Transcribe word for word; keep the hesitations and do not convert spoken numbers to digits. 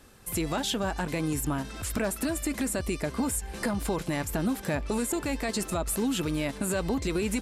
вашего организма. В пространстве красоты «Кокос» комфортная обстановка, высокое качество обслуживания, заботливые департаменты.